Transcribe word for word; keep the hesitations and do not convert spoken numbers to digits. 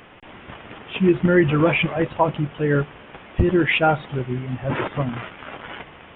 She is married to Russian ice hockey player Petr Schastlivy and has a son.